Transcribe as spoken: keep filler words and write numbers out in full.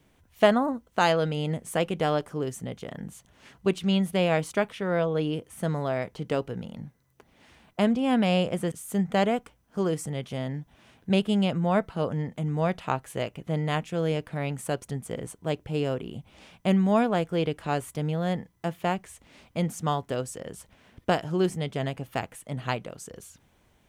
phenethylamine psychedelic hallucinogens, which means they are structurally similar to dopamine. M D M A is a synthetic hallucinogen, making it more potent and more toxic than naturally occurring substances like peyote, and more likely to cause stimulant effects in small doses, but hallucinogenic effects in high doses.